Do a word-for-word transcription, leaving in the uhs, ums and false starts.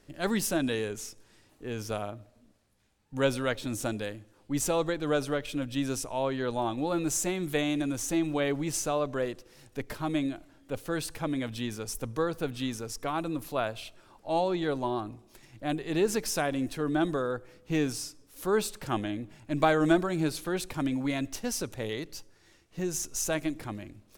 Every Sunday is, is uh, Resurrection Sunday. We celebrate the resurrection of Jesus all year long. Well, in the same vein, in the same way, we celebrate the coming, the first coming of Jesus, the birth of Jesus, God in the flesh, all year long. And it is exciting to remember his first coming, and by remembering his first coming, we anticipate his second coming.